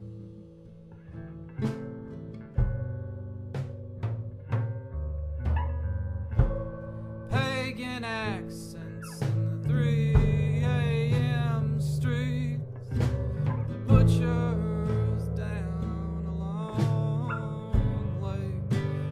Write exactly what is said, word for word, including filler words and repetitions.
Pagan accents in the three A M streets, the butcher